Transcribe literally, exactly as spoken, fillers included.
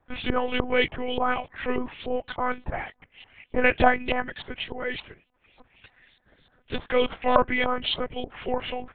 is the only way to allow true full contact in a dynamic situation. This goes far beyond simple forceful